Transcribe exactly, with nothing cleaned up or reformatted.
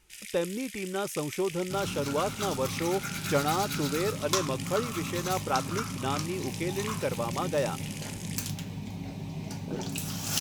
તેમની ટીમના સંશોધનના શરૂઆતના વર્ષો ચણા, તુવેર અને મગફળી વિશેના પ્રાથમિક જ્ઞાનની ઉકેલણી કરવામાં ગયા.